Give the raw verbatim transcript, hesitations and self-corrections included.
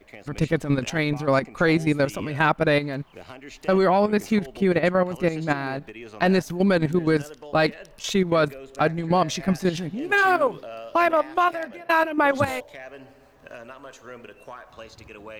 for tickets, and the trains were like crazy. There was something happening, and so we were all in this huge queue, and everyone was getting mad. And this woman who was like, she was a new mom, she comes in and she's like, no, I'm a mother, get out of my way. Not much room, but a quiet place to get away.